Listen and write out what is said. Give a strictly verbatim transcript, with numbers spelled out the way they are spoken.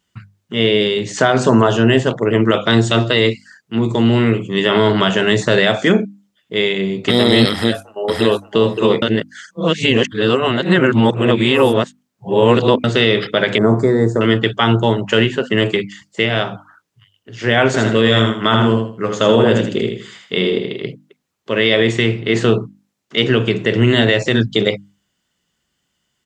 Eh, salsa o mayonesa, por ejemplo, acá en Salta es muy común lo que le llamamos mayonesa de apio, eh, que Mm, también ujú, es como ujú. otro, otro, oh, sí, lo- le doy una- pero como que lo quiero más gordo, hace para que no quede solamente pan con chorizo, sino que sea realzan todavía más los, los sabores, así que eh, por ahí a veces eso es lo que termina de hacer que la